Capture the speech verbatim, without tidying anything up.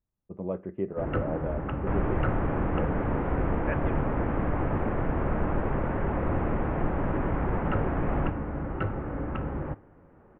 with electrocator after all that. That's it.